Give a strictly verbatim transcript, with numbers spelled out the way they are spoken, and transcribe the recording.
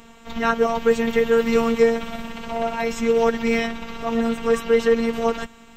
यहाँ पे operation theatre भी होंगे और आईसीयू वार्ड भी है, तो हमने उसको स्पेशली बहुत